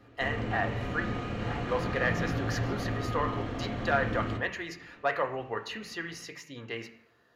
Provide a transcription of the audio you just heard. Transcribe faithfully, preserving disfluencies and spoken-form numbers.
and ad-free. You also get access to exclusive historical deep dive documentaries like our World War Two series, sixteen days,